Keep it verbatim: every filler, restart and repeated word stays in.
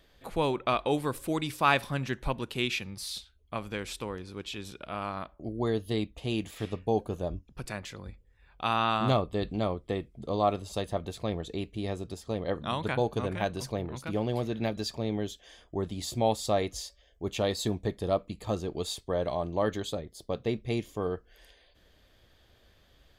quote, uh, over forty-five hundred publications of their stories, which is... Uh, where they paid for the bulk of them. Potentially. Uh, no, they, no. They a lot of the sites have disclaimers. A P has a disclaimer. Every, oh, okay. The bulk of them okay. had disclaimers. Okay. The only ones that didn't have disclaimers were the small sites, which I assume picked it up because it was spread on larger sites. But they paid for